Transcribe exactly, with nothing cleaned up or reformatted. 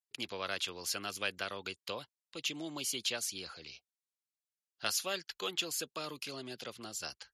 не поворачивался назвать дорогой то, почему мы сейчас ехали. Асфальт кончился пару километров назад.